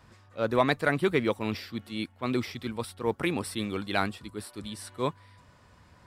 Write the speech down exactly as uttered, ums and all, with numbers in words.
Uh, devo ammettere anch'io che vi ho conosciuti quando è uscito il vostro primo singolo di lancio di questo disco.